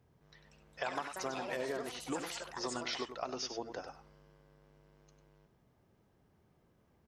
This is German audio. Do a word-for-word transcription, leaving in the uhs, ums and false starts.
Er macht seinem Ärger nicht Luft, sondern schluckt alles runter.